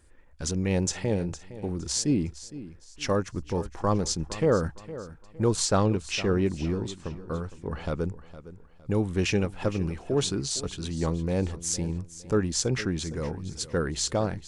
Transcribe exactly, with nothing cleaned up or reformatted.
As a man's hand over the sea, charged with both promise and terror, no sound of chariot wheels from earth or heaven, no vision of heavenly horses such as a young man had seen thirty centuries ago in this very sky.